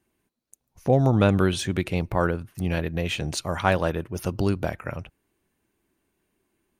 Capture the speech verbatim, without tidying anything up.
Former members who became part of the United Nations are highlighted with a blue background.